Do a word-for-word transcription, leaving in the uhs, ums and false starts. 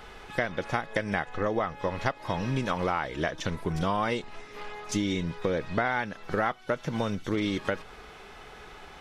การปะทะกันหนักระหว่างกองทัพของมินอองไลน์และชนกลุ่มน้อยจีนเปิดบ้านรับรัฐมนตรี